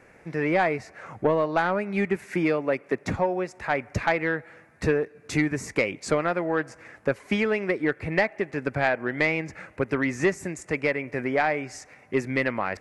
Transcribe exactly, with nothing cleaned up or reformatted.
into the ice while allowing you to feel like the toe is tied tighter to, to the skate. So in other words, the feeling that you're connected to the pad remains, but the resistance to getting to the ice is minimized.